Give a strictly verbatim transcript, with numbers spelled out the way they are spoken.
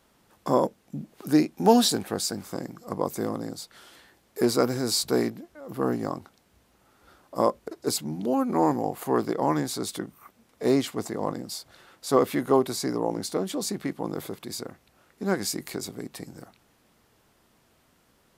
Uh, the most interesting thing about Theonius is that it has stayed very young. Uh, it's more normal for the audiences to age with the audience. So if you go to see the Rolling Stones, you'll see people in their fifties there. You're not going to see kids of eighteen there.